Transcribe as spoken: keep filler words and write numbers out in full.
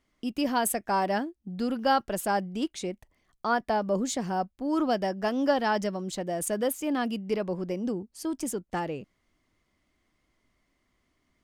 ಇತಿಹಾಸಕಾರ ದುರ್ಗಾಪ್ರಸಾದ್ ದೀಕ್ಷಿತ್, ಆತ ಬಹುಶಃ ಪೂರ್ವದ ಗಂಗ ರಾಜವಂಶದ ಸದಸ್ಯನಾಗಿದ್ದಿರಬಹುದೆಂದು ಸೂಚಿಸುತ್ತಾರೆ.